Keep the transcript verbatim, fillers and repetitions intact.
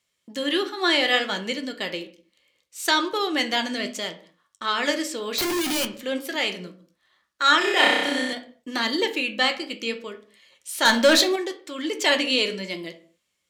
ദുരൂഹമായ ഒരാൾ വന്നിരുന്നു കടയിൽ. സംഭവം എന്താണെന്ന് വെച്ചാൽ ആളൊരു സോഷ്യൽ മീഡിയ ഇൻഫ്ലുവൻസർ ആയിരുന്നു. ആളുടെ അടുത്തു നിന്ന് നല്ല ഫീഡ്ബാക്ക് കിട്ടിയപ്പോൾ സന്തോഷം കൊണ്ട് തുള്ളിച്ചാടുകയായിരുന്നു ഞങ്ങൾ.